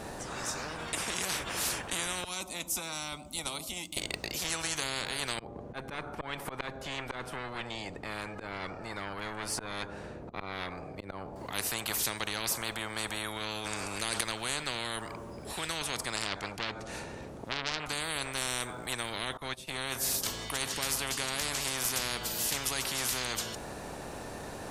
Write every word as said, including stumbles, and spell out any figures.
You know what? It's um, you know, he he lead a, you know, at that point for that team, that's what we need. And um, you know, it was uh, um, you know, I think if somebody else maybe maybe will not gonna win, or who knows what's gonna happen. But we won there, and um, you know, our coach here is a great positive guy, and he's uh, seems like he's a uh,